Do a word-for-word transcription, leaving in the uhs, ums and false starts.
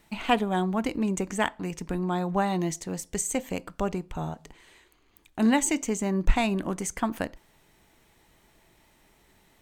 my head around what it means exactly to bring my awareness to a specific body part. Unless it is in pain or discomfort,